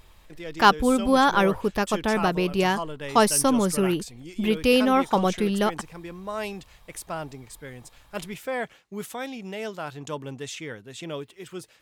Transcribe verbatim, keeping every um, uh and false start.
কাপোৰ বোৱা আৰু সূতা কটাৰ বাবে দিয়া শস্য মজুৰি ব্ৰিটেইনৰ সমতুল্য।